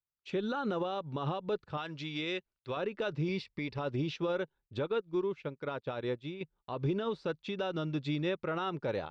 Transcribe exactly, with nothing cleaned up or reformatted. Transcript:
છેલ્લા નવાબ મહાબત ખાનજીએ દ્વારિકાધીશ પીઠાધીશ્વર જગતગુરુ શંકરાચાર્યજી, અભિનવ સચ્ચિદાનંદજીને પ્રણામ કર્યા.